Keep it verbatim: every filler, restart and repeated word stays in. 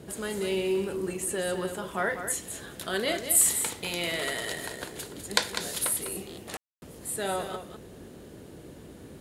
That's my name, Lisa, with a heart on it. And let's see. So